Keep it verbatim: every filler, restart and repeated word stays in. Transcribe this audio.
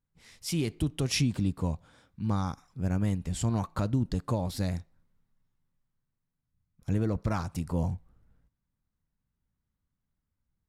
Sì, è tutto ciclico, ma veramente sono accadute cose a livello pratico